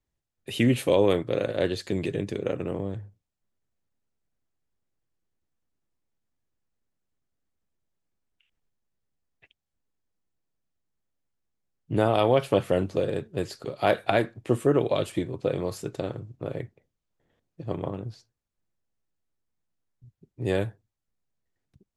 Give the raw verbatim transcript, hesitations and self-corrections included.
A huge following, but I, I just couldn't get into it. I don't know why. No, I watch my friend play it. It's cool. I I prefer to watch people play most of the time. Like, if I'm honest. Yeah.